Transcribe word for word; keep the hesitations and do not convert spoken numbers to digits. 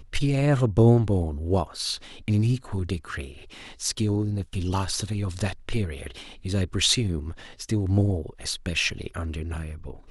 Pierre Bourbon was, in an equal degree, skilled in the philosophy of that period, is, I presume, still more especially undeniable.